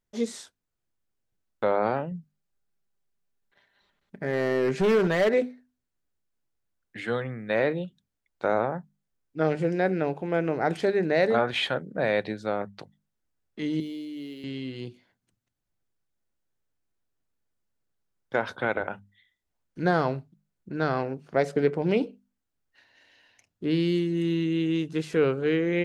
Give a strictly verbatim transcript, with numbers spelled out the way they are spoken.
Regis, Tá. é, Júnior Neri. Júnior Neri. Tá. Não, Júnior Neri não, como é o nome? Alexandre Neri Alexandre Neri, exato. e. Carcará. Não, não, vai escolher por mim? E deixa eu ver.